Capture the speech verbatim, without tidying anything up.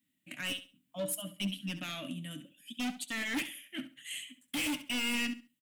I also thinking about, you know, the future and